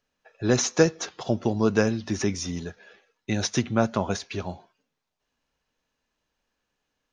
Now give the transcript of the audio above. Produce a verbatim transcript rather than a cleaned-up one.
L'esthète prend pour modèle des exils, et un stigmate en respirant.